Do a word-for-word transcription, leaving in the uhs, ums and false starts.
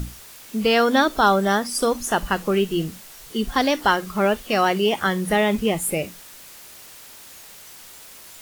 দেওনা পাওনা চব চাফা কৰি দিম। ইফালে পাকঘৰত শেৱালিয়ে আঞ্জা ৰান্ধি আছে।